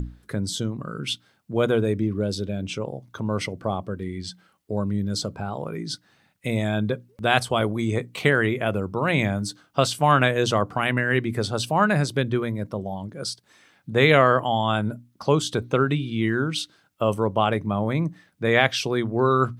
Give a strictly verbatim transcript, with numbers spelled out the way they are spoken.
consumers, whether they be residential, commercial properties, or municipalities. And that's why we carry other brands. Husqvarna is our primary because Husqvarna has been doing it the longest. They are on close to thirty years of robotic mowing. They actually were